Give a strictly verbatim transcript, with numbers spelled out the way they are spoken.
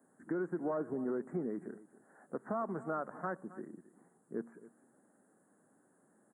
as good as it was when you were a teenager. The problem is not heart disease. It's